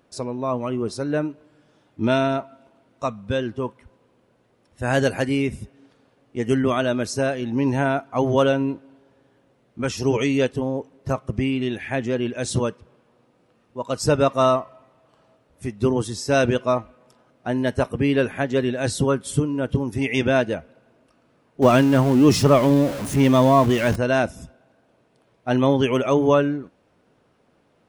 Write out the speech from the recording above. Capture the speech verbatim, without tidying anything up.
صلى الله عليه وسلم ما قبلتك. فهذا الحديث يدل على مسائل، منها أولا مشروعية تقبيل الحجر الأسود، وقد سبق في الدروس السابقة أن تقبيل الحجر الأسود سنة في عبادة، وأنه يشرع في مواضع ثلاث. الموضع الأول